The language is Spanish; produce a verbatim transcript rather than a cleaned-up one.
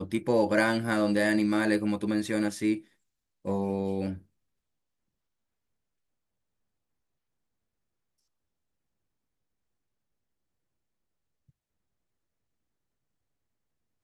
o tipo granja donde hay animales, como tú mencionas, sí. O